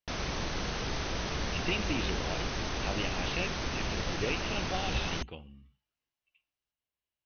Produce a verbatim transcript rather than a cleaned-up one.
Stinkt dizze wei hawwe hja har set en sil fergees fan it woansdei kommen.